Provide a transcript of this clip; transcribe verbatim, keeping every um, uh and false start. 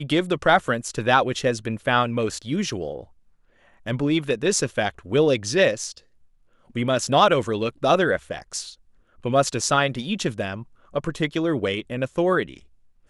give the preference to that which has been found most usual, and believe that this effect will exist, we must not overlook the other effects, but must assign to each of them a particular weight and authority,